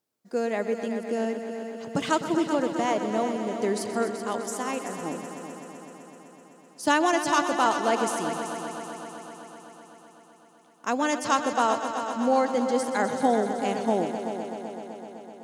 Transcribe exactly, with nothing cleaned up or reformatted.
Good, everything's good. But how can we go to bed knowing that there's hurt outside our home? So I want to talk about legacy. I want to talk about more than just our home at home.